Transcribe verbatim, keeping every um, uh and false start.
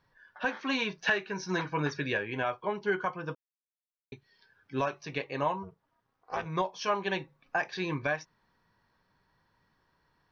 hopefully you've taken something from this video. You know, I've gone through a couple of the I'd like to get in on. I'm not sure I'm going to actually invest